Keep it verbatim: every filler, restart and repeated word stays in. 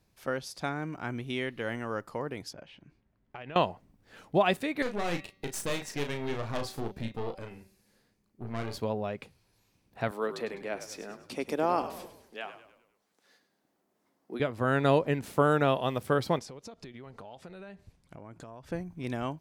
First time I'm here during a recording session. I know. Well, I figured, like, it's Thanksgiving, we have a house full of people, and we might as well, like, have rotating, rotating guests, guests, you know? Kick, Kick it, it off. off. Yeah. We got Verno Inferno on the first one. So what's up, dude? You went golfing today? I went golfing, you know.